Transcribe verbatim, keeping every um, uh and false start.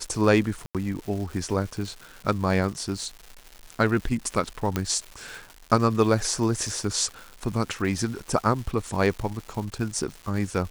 to lay before you all his letters, and my answers. I repeat that promise, and am the less solicitous for that reason to amplify upon the contents of either.